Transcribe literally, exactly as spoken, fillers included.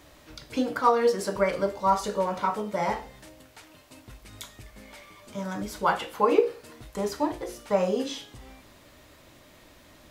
Pink Colors is a great lip gloss to go on top of that. And let me swatch it for you. This one is beige.